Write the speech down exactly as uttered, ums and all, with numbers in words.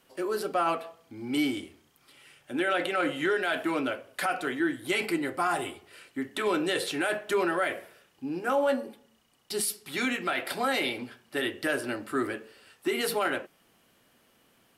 It was about me. And they're like, you know, you're not doing the kata, you're yanking your body. You're doing this, you're not doing it right. No one disputed my claim that it doesn't improve it. They just wanted to